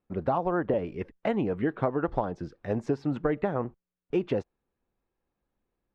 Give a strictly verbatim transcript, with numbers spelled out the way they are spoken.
At a dollar a day, if any of your covered appliances and systems break down, H S